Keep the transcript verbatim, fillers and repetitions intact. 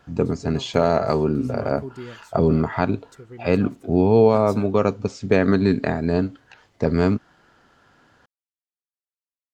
ده مثلا الشقة أو ال- أو المحل. حلو، وهو مجرد بس بيعمل لي الإعلان. تمام.